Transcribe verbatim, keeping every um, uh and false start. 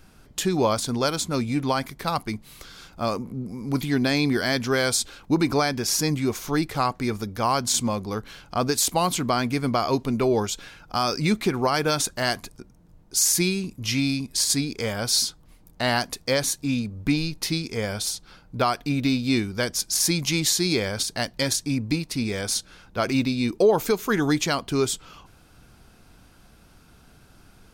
to us and let us know you'd like a copy. Uh, with your name, your address, we'll be glad to send you a free copy of The God Smuggler uh, that's sponsored by and given by Open Doors. Uh, you could write us at c g c s at sebts dot e d u. That's c g c s at sebts dot e d u. Or feel free to reach out to us